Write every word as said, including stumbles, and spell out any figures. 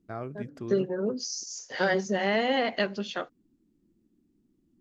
Galo de Meu tudo. Deus. Mas é. Eu tô chocada.